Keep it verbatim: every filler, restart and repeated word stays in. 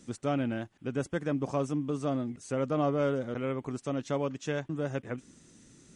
Kurdistanê li destpêk dem dixwazim bizanin serdan ava Rêva Kurdistanê çawa diçe ve hep